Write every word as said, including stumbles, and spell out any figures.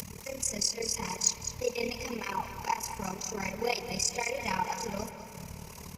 and sisters hatched. They didn't come out as frogs right away. They started out as little